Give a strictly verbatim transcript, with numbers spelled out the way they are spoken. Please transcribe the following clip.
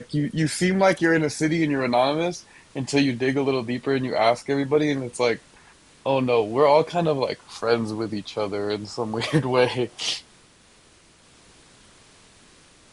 you, you seem like you're in a city and you're anonymous until you dig a little deeper and you ask everybody, and it's like, oh no, we're all kind of like friends with each other in some weird way.